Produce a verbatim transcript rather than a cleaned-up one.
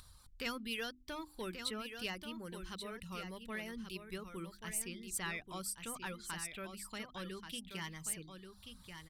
তেওঁ বীৰত্ব, শৌৰ্য, ত্যাগী মনোভাৱৰ ধৰ্মপৰায়ণ দিব্য পুৰুষ আছিল, যাৰ অস্ত্ৰ আৰু শাস্ত্ৰৰ বিষয়ে অলৌকিক জ্ঞান আছিল।